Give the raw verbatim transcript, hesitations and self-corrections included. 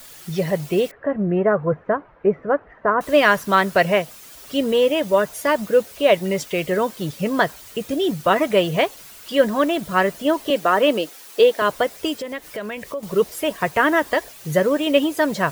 यह देखकर मेरा गुस्सा इस वक्त सातवें आसमान पर है कि मेरे व्हाट्सएप ग्रुप के एडमिनिस्ट्रेटरों की हिम्मत इतनी बढ़ गई है कि उन्होंने भारतीयों के बारे में एक आपत्तिजनक कमेंट को ग्रुप से हटाना तक जरूरी नहीं समझा।